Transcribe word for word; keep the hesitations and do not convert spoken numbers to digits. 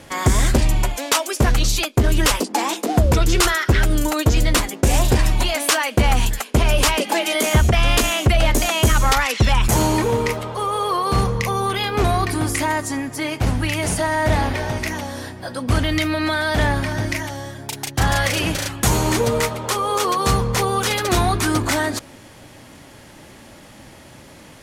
Always talking shit, know you like that. 조지 마, 악물지는 않을게. Yeah, it's like that. Hey, hey, pretty little thing. Day a thing, I'll be right back. 우, 우, 우리 모두 사진 찍기 위해 살아. 나도 그래 네 맘 알아. 아이, 우, 우, 우리 모두 관심